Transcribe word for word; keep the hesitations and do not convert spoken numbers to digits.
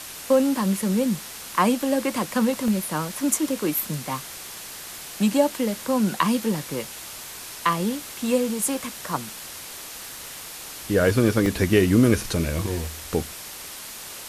본 방송은 아이블로그닷컴을 통해서 송출되고 있습니다. 미디어 플랫폼 아이블로그 아이블로그 닷컴. 이 아이손 여성이 되게 유명했었잖아요. 네. 뭐